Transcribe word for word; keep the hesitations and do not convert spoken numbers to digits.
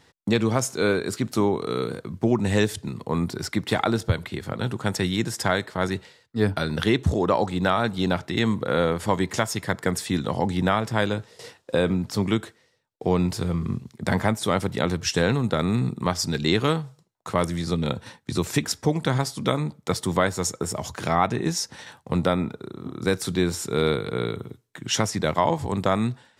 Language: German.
Ja, du hast, äh, es gibt so äh, Bodenhälften und es gibt ja alles beim Käfer, ne? Du kannst ja jedes Teil quasi, yeah. ein Repro oder Original, je nachdem, äh, V W Classic hat ganz viel noch Originalteile, ähm, zum Glück. Und ähm, dann kannst du einfach die alte bestellen und dann machst du eine Lehre, quasi wie so eine, wie so Fixpunkte hast du dann, dass du weißt, dass es auch gerade ist und dann äh, setzt du das äh, Chassis darauf und dann